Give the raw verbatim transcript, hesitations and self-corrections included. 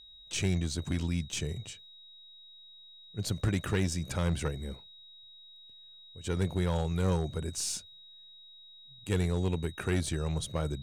changes if we lead change. We're in some pretty crazy times right now, which I think we all know, but it's getting a little bit crazier almost by the